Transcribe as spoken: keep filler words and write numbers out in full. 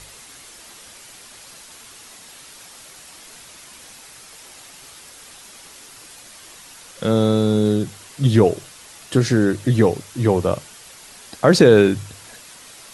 呃，有，就是有有的，而且